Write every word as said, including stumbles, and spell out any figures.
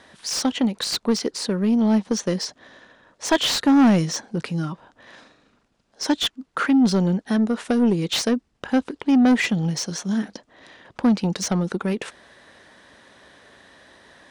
Such an exquisite, serene life as this. Such skies looking up. Such crimson and amber foliage, so perfectly motionless as that, pointing to some of the great...